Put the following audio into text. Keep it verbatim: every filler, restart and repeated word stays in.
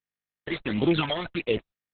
Cristian Bruso Monti e